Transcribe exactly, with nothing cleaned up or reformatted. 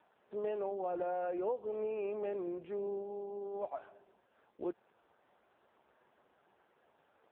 منه ولا يغني من جوع.